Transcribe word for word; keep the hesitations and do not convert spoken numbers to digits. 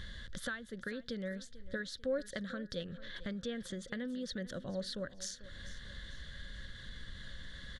Besides the great dinners, there are sports and hunting, and dances and amusements of all sorts.